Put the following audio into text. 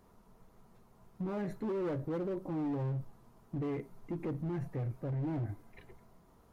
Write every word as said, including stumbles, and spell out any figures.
No estuve de acuerdo con lo de Ticketmaster, para nada.